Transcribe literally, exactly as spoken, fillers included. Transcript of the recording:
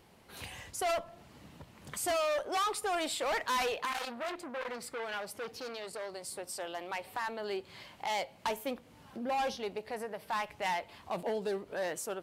So, so long story short, I, I went to boarding school when I was thirteen years old in Switzerland. My family, uh, I think largely because of the fact that of all the uh, sort of